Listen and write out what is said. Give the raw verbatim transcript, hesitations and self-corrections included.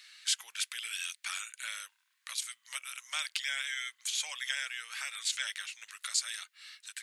skådespeleriet, Per. Eh, alltså för märkliga är ju, saliga är ju herrens vägar som de brukar säga. Så